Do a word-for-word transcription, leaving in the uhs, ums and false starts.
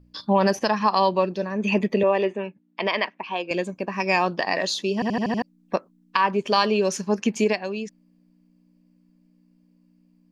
هو أنا الصراحة آه برضه، أنا عندي حتّة اللي هو لازم أنقنق في حاجة، لازم كده حاجة أقعد أقرقش فيها، ف قعد يطلع لي وصفات كتيرة أوي.